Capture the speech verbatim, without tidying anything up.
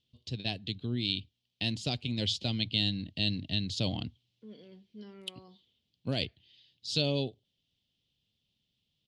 to that degree and sucking their stomach in and, and so on. Mm-mm, not at all. Right. So